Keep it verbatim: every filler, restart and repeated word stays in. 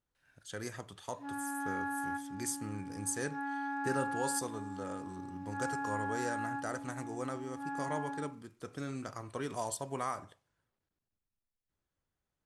شريحة بتتحط في في في جسم الإنسان، تقدر توصل ال- الموجات الكهربائية. إن أنت عارف إن إحنا جوانا بيبقى فيه كهرباء كده بتتنقل عن طريق الأعصاب والعقل.